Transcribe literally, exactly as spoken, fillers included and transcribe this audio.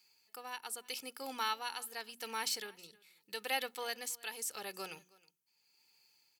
A za technikou mává a zdraví Tomáš Rodný. Dobré dopoledne z Prahy z Oregonu.